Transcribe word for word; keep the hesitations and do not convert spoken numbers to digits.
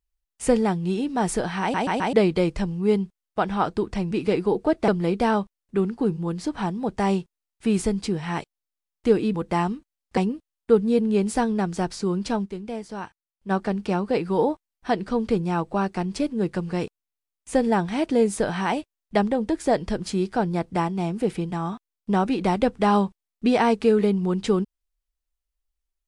Dân làng nghĩ mà sợ hãi, đầy đầy Thẩm Nguyên, bọn họ tụ thành vị gậy gỗ quất cầm lấy đao, đốn củi muốn giúp hắn một tay, vì dân trừ hại. Tiểu Y một đám, cánh, đột nhiên nghiến răng nằm rạp xuống trong tiếng đe dọa, nó cắn kéo gậy gỗ, hận không thể nhào qua cắn chết người cầm gậy. Dân làng hét lên sợ hãi, đám đông tức giận thậm chí còn nhặt đá ném về phía nó. Nó bị đá đập đau, bi ai kêu lên muốn trốn.